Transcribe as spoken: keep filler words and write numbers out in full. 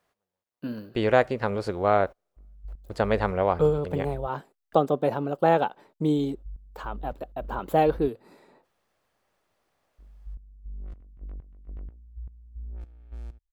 อืมปีแรกที่ทำรู้สึกว่าจะไม่ทำแล้วว่ะเออเป็นไงวะตอนตอนไปทำแรกๆอ่ะมีถามแอบแอบถามแทรกก็คือ